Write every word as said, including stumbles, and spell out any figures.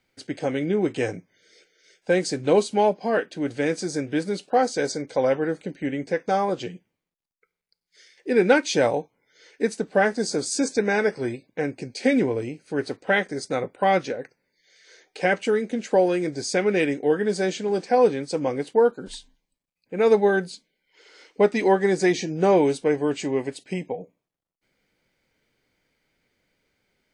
it's becoming new again, thanks in no small part to advances in business process and collaborative computing technology. In a nutshell, it's the practice of systematically and continually, for it's a practice, not a project, capturing, controlling, and disseminating organizational intelligence among its workers. In other words, what the organization knows by virtue of its people.